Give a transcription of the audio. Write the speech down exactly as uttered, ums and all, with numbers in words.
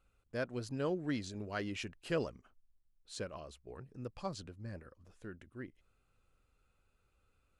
"That was no reason why you should kill him," said Osborne in the positive manner of the third degree.